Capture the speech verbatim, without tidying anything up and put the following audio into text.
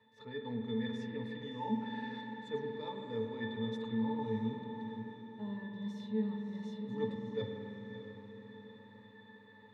Donc merci infiniment. Ça vous parle, la voix est un instrument, Rémi? euh, Bien sûr, bien sûr. Vous le, vous la...